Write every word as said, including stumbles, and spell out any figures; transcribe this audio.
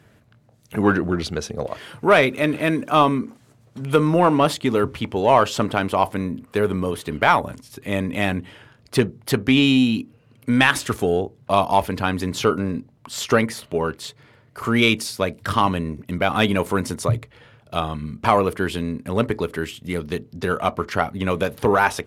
We're we're just missing a lot. Right, and and um, the more muscular people are, sometimes often they're the most imbalanced, and and to to be masterful, uh, oftentimes in certain strength sports, creates like common imbalance. You know, for instance, like um, powerlifters and Olympic lifters, you know, that their upper trap, you know, that thoracic